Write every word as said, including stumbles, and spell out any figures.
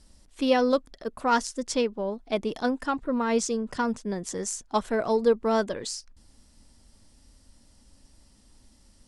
Thea looked across the table at the uncompromising countenances of her older brothers.